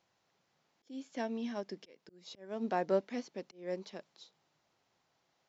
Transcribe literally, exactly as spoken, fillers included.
Please tell me how to get to Sharon Bible Presbyterian Church.